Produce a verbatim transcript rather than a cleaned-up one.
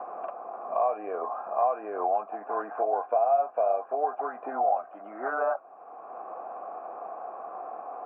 Audio, audio, one, two, three, four, five, five, four, three, two, one. Can you hear that?